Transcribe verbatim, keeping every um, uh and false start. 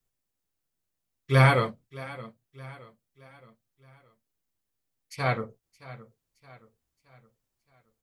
Claro, claro, claro, claro, claro, claro, claro, claro, claro, claro.